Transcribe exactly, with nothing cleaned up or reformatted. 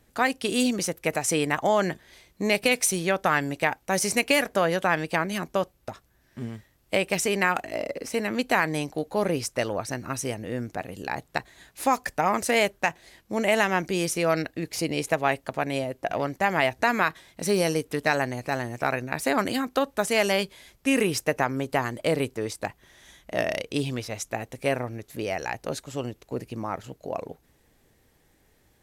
kaikki ihmiset, ketä siinä on, ne keksii jotain, mikä, tai siis ne kertoo jotain, mikä on ihan totta. Mm. Eikä siinä, siinä mitään niin kuin koristelua sen asian ympärillä. Että fakta on se, että mun elämänbiisi on yksi niistä vaikkapa niin, että on tämä ja tämä ja siihen liittyy tällainen ja tällainen tarina. Ja se on ihan totta, siellä ei tiristetä mitään erityistä äh, ihmisestä, että kerron nyt vielä, että olisiko sun nyt kuitenkin Marsu kuollut.